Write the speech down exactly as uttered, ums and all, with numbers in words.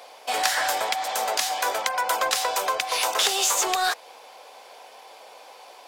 Kiss-moi.